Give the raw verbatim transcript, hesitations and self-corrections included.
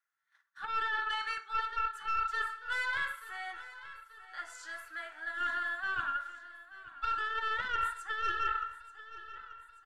Hold up, baby boy, don't talk, just listen. Let's just make love for the last time.